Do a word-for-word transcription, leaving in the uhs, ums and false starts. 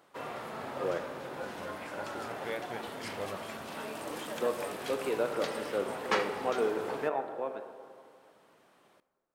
Ouais. Je pense que ça peut être une bonne option. Donc, ok, d'accord, c'est ça. Donc, euh, moi, le, le faire en trois,